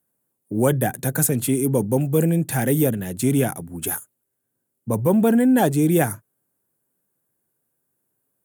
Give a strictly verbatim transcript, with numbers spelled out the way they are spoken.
wadda ta kasance babban birnin tarayyar Najeriya Abuja. Babban birnin Najeriya